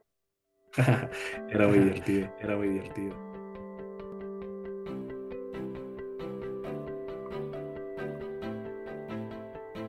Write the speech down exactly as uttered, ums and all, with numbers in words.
Era muy divertido, era muy divertido.